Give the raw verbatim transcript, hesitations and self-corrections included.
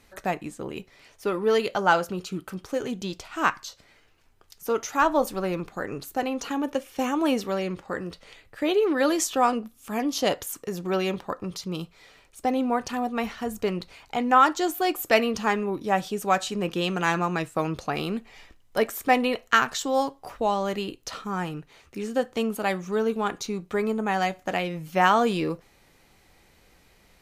that easily. So it really allows me to completely detach. So travel is really important. Spending time with the family is really important. Creating really strong friendships is really important to me. Spending more time with my husband, and not just like spending time, yeah, he's watching the game and I'm on my phone playing. Like spending actual quality time. These are the things that I really want to bring into my life that I value.